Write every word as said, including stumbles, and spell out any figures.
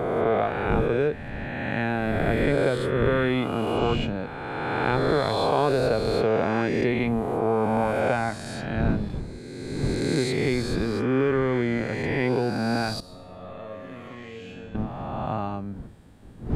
and I think that's very unfortunate. After I saw this episode, I went digging for more facts, and this case is literally a tangled mess.